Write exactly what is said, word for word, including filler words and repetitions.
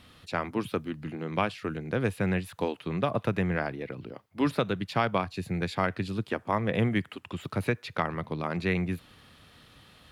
Geçen Bursa Bülbülü'nün başrolünde ve senarist koltuğunda Ata Demirer yer alıyor. Bursa'da bir çay bahçesinde şarkıcılık yapan ve en büyük tutkusu kaset çıkarmak olan Cengiz